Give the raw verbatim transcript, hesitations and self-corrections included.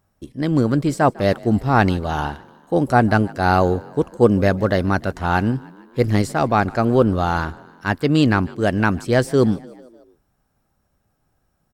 ในมือวันที่ยี่สิบแปดกุมภาพันธ์นี้ว่าโครงการดังกล่าวขุดค้นแบบบ่ได้มาตรฐานเห็นให้ชาวบ้านกังวลว่าอาจจะมีน้ำเปื้อนน้ำเสียซึม